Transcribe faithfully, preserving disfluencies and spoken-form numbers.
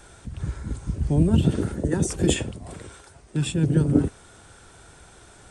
Onlar yaz kış yaşayabiliyorlar.